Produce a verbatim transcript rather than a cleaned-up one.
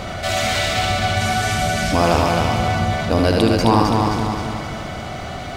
Voilà. Là on a deux points.